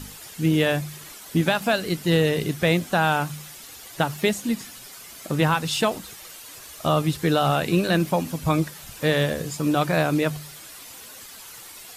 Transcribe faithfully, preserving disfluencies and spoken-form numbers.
Vi, øh, vi er i hvert fald et, øh, et band, der, der er festligt, og vi har det sjovt, og vi spiller en eller anden form for punk, øh, som nok er mere